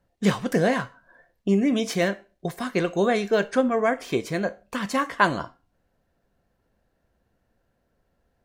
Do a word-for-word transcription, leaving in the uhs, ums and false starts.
了不得呀，你那枚钱我发给了国外一个专门玩铁钱的大家看了。